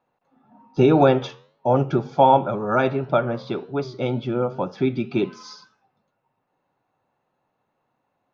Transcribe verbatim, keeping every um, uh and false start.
They went on to form a writing partnership which endured for three decades.